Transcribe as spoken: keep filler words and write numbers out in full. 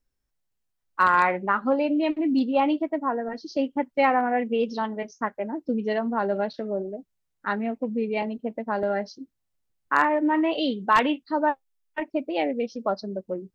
আর না হলে এমনি আমি বিরিয়ানি খেতে ভালোবাসি, সেই ক্ষেত্রে আর আমার ভেজ নন ভেজ থাকে না, তুমি যেরকম ভালোবাসো বললে। আমিও খুব বিরিয়ানি খেতে ভালোবাসি। আর মানে এই বাড়ির খাবার খেতেই আমি বেশি পছন্দ করি।